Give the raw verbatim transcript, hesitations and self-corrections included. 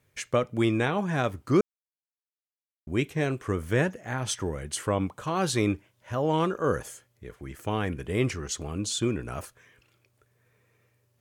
But we now have good news. We can prevent asteroids from causing hell on Earth if we find the dangerous ones soon enough.